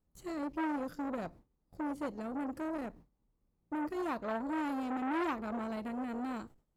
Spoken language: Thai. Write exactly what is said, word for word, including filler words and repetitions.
ใช่พี่คือแบบคุยเสร็จแล้วมันก็แบบมันก็อยากร้องไห้ไงมันไม่อยากทำอะไรทั้งนั้นน่ะ